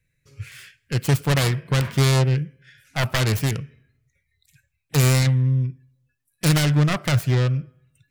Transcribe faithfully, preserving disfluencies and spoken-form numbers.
Esto es por ahí cualquier aparecido. Eh, en alguna ocasión